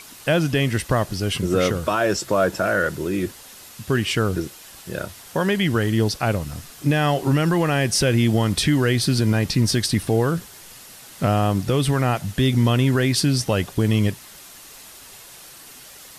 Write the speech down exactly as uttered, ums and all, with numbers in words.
That's a dangerous proposition for sure. Bias ply tire, I believe. I'm pretty sure. Yeah. Or maybe radials. I don't know. Now, remember when I had said he won two races in nineteen sixty-four? Um, those were not big money races like winning at